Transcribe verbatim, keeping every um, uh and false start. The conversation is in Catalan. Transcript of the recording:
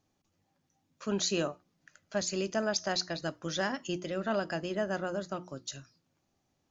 Funció: faciliten les tasques de posar i treure la cadira de rodes del cotxe.